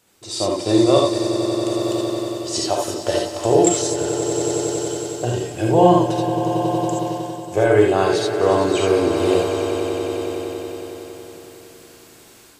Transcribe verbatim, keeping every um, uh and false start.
Something up. Is it off the bedpost? I don't know what. Very nice bronze ring here.